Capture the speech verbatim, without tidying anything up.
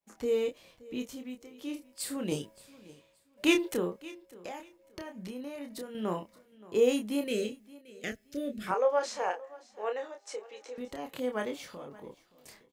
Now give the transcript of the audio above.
পৃথিবীতে কিচ্ছু নেই, কিন্তু একটা দিনের জন্য এই দিনে এত ভালোবাসা মনে হচ্ছে পৃথিবীটা একেবারে স্বর্গ।